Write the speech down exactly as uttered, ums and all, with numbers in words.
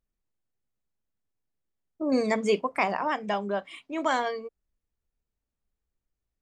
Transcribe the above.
Ừm, làm gì có cải lão hoàn đồng được. Nhưng mà